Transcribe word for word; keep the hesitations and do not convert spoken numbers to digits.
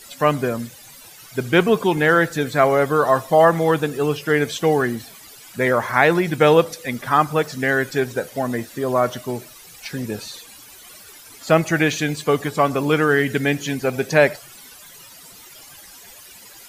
from them. The biblical narratives, however, are far more than illustrative stories. They are highly developed and complex narratives that form a theological treatise. Some traditions focus on the literary dimensions of the text.